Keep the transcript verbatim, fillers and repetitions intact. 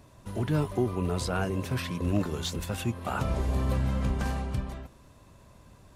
oder oronasal in verschiedenen Größen verfügbar.